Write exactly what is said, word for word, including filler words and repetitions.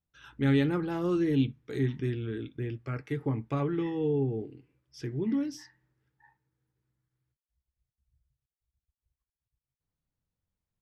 Me habían hablado del, el- del, del Parque Juan Pablo segundo, ¿es?